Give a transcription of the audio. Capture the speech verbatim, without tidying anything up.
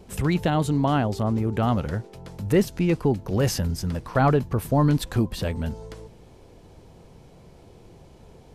three thousand miles on the odometer, this vehicle glistens in the crowded performance coupe segment.